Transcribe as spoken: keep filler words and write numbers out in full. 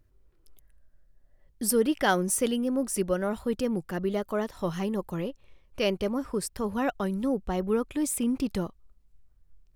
যদি কাউন্সেলিঙে মোক জীৱনৰ সৈতে মোকাবিলা কৰাত সহায় নকৰে তেন্তে মই সুস্থ হোৱাৰ অন্য উপায়বোৰক লৈ চিন্তিত।